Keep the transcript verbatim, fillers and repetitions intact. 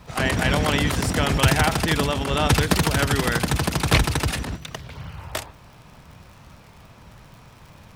I, I don't want to use this gun, but I have to to level it up. There's people everywhere.